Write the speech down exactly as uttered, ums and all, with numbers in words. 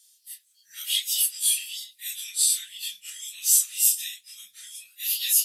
L'objectif poursuivi est donc celui d'une plus grande simplicité pour une plus grande efficacité.